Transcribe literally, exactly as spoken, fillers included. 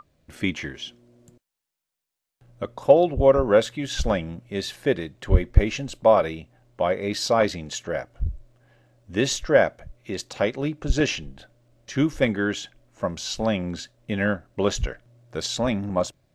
Features. A cold water rescue sling is fitted to a patient's body by a sizing strap. This strap is tightly positioned two fingers from sling's inner blister. The sling must